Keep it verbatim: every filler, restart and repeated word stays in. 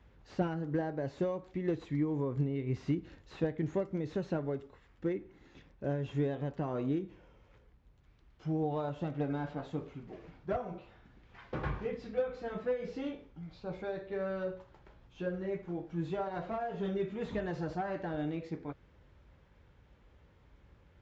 semblable à ça, puis le tuyau va venir ici. Ça fait qu'une fois que mais ça, ça va être coupé, euh, je vais retailler pour euh, simplement faire ça plus beau. Donc, les petits blocs que ça me fait ici, ça fait que je n'ai pour plusieurs affaires, je n'ai plus que nécessaire étant donné que c'est pas